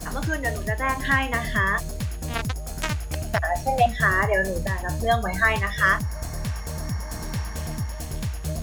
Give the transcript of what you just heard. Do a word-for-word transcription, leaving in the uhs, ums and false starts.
เมื่อคืนเดี๋ยวหนูจะแจ้งให้นะคะใช่ไหมคะเดี๋ยวหนูจะรับเรื่องไว้ให้นะคะ